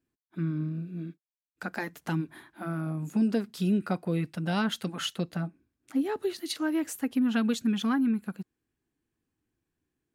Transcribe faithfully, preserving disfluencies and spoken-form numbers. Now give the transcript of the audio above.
м- какая-то там э, вундеркинд какой-то, да, чтобы что-то. А я обычный человек с такими же обычными желаниями, как и